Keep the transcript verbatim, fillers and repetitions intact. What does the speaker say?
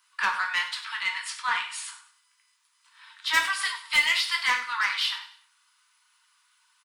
government to put in its place. Jefferson finished the Declaration.